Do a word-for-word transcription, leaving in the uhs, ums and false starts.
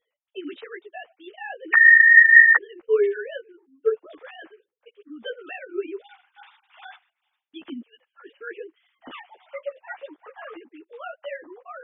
in whichever capacity as an employer, as a person, or as a it doesn't matter who you are. You can use the first version. There are people out there who are